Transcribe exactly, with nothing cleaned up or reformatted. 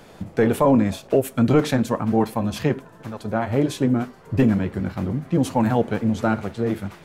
telefoon is of een drugsensor aan boord van een schip. En dat we daar hele slimme dingen mee kunnen gaan doen die ons gewoon helpen in ons dagelijks leven.